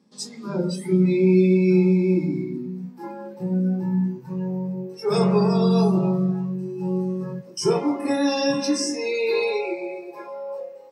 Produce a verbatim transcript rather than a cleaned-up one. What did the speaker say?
Too much for me. Trouble, trouble, can't you see?